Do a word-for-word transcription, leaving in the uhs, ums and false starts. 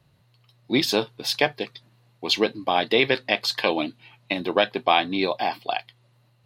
Lisa the Skeptic was written by David X. Cohen and directed by Neil Affleck.